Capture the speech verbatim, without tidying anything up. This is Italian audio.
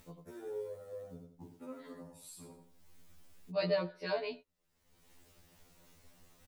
Vuoi delle opzioni?